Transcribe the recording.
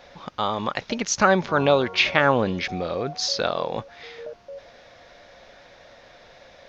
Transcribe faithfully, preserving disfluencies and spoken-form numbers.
Um, I think it's time for another challenge mode, so...